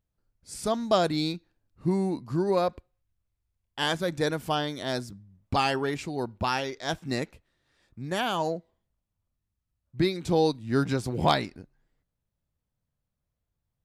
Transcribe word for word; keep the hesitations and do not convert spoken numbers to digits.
somebody who grew up as identifying as biracial or bi-ethnic now being told you're just white.